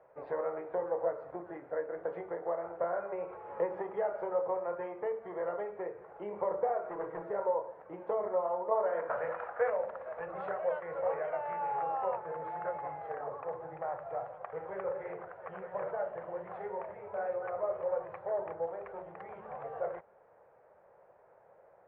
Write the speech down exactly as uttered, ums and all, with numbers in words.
Si avranno intorno quasi tutti tra i trentacinque e i quaranta anni e si piazzano con dei tempi veramente importanti, perché siamo intorno a un'ora e però eh, diciamo che poi alla fine lo sport è riuscito a vincere, lo sport di massa è quello che è importante, come dicevo prima, è una valvola di sfogo, un momento di crisi che sta